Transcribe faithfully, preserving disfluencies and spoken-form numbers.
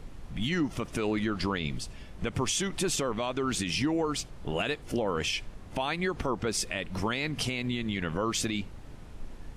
you fulfill your dreams. The pursuit to serve others is yours. Let it flourish. Find your purpose at Grand Canyon University.